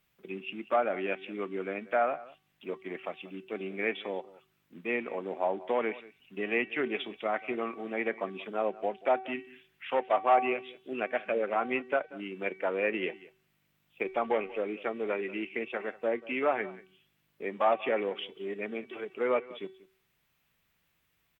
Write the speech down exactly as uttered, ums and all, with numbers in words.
principal había sido violentada, lo que le facilitó el ingreso de él o los autores del hecho, y le sustrajeron un aire acondicionado portátil, ropas varias, una caja de herramientas y mercadería. Se están bueno, realizando las diligencias respectivas en, en base a los elementos de prueba que se